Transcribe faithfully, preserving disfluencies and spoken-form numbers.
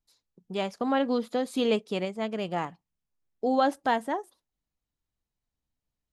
Ya es como el gusto si le quieres agregar uvas pasas,